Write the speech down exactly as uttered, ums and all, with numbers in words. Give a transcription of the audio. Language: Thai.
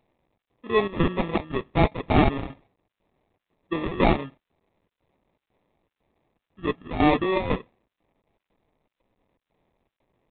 เรื่องนี้มันยังหยุดตาตาดูยังหยุดรอด้วย